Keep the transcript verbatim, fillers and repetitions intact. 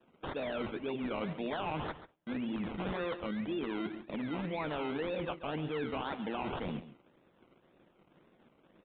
says that we are blessed when we hear and do, and we want to live under that blessing.